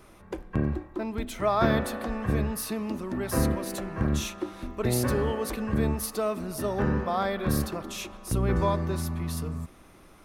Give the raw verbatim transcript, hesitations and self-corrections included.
And we tried to convince him the risk was too much, but he still was convinced of his own Midas touch. So he bought this piece of